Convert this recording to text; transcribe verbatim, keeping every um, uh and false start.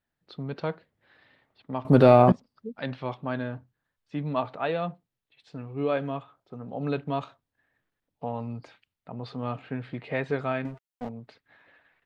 zum Mittag. Ich mache mir da einfach meine sieben, acht Eier, die ich zu 'nem Rührei mache, zu 'nem Omelett mache. Und da muss immer schön viel Käse rein und